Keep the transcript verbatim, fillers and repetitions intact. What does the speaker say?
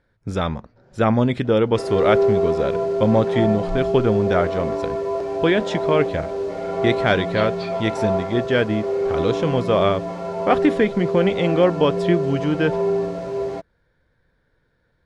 زمان زمانی که داره با سرعت میگذره و ما توی نقطه خودمون در جا میزنیم. باید چی کار کرد؟ یک حرکت، یک زندگی جدید، تلاش مضاعف. وقتی فکر میکنی انگار باتری وجودت